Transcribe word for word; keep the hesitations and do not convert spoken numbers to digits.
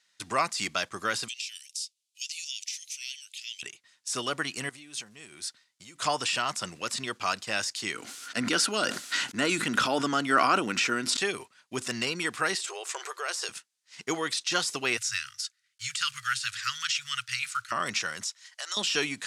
is brought to you by Progressive Insurance. Whether you love true crime or comedy, celebrity interviews or news, you call the shots on what's in your podcast queue. And guess what? Now you can call them on your auto insurance too, with the Name Your Price tool from Progressive. It works just the way it sounds. You tell Progressive how much you want to pay for car insurance, and they'll show you